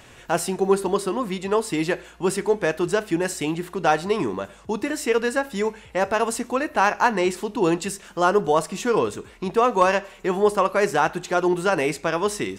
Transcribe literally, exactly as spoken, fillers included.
Assim como eu estou mostrando no vídeo, não seja, você completa o desafio, né, sem dificuldade nenhuma. O terceiro desafio é para você coletar anéis flutuantes lá no Bosque Choroso. Então agora eu vou mostrar o local exato de cada um dos anéis para vocês.